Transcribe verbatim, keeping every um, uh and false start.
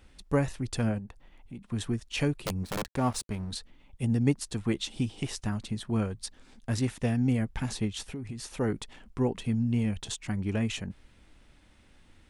His breath returned. It was with chokings and gaspings, in the midst of which he hissed out his words, as if their mere passage through his throat brought him near to strangulation.